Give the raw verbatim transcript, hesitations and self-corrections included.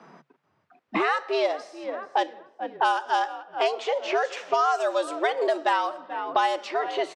Appius, an ancient church father, was written about by a church historian.